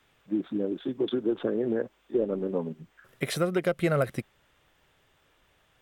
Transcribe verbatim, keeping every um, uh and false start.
δύο χιλιάδες είκοσι δεν θα είναι η αναμενόμενη. Εξετάζονται κάποιοι εναλλακτικοί